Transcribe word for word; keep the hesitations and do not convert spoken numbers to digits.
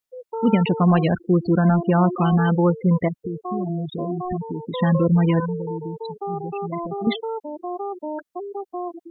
Ugyancsak a Magyar Kultúra Napja alkalmából tüntették ki a Mézsei Petőfi Sándor Magyar Művelődési Egyesületet is.